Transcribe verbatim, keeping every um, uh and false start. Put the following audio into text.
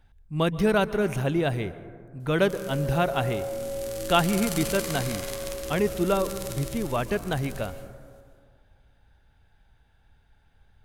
मध्यरात्र झाली आहे, गडद अंधार आहे, काहीही दिसत नाही आणि तुला भीती वाटत नाही का?